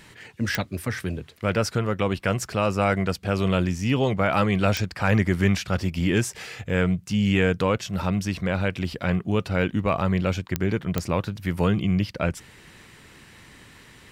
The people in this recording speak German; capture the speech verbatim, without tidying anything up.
im Schatten verschwindet. Weil das können wir, glaube ich, ganz klar sagen, dass Personalisierung bei Armin Laschet keine Gewinnstrategie ist. Ähm, die Deutschen haben sich mehrheitlich ein Urteil über Armin Laschet gebildet und das lautet, wir wollen ihn nicht als